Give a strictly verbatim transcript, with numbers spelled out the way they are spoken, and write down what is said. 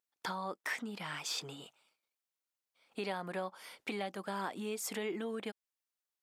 더 크니라 하시니 이러함으로 빌라도가 예수를 놓으려